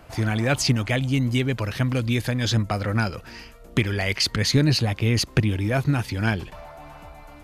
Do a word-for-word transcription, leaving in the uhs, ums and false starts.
sino que alguien lleve, por ejemplo, diez años empadronado. Pero la expresión es la que es, prioridad nacional.